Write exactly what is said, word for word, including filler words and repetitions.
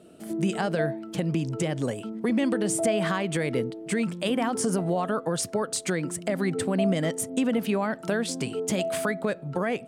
The other can be deadly. Remember to stay hydrated. Drink eight ounces of water or sports drinks every twenty minutes, even if you aren't thirsty. Take frequent breaks